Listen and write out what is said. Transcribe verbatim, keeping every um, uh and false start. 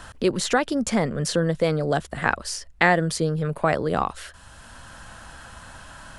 It was striking ten when Sir Nathaniel left the house, Adam seeing him quietly off.